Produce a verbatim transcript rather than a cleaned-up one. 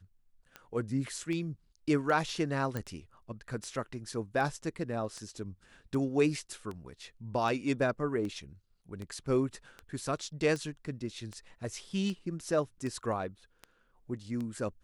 or the extreme irrationality of constructing so vast a canal system, the waste from which, by evaporation, when exposed to such desert conditions as he himself describes, would use up